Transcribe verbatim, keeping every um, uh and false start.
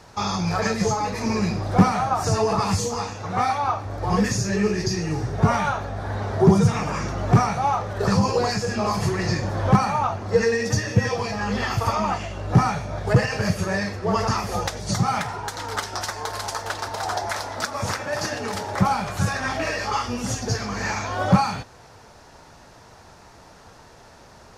Identify coming. So about swat. I'm missing a unit to you. The whole Western North region. You're in Tibet when I'm not family. Whatever friend, what I for.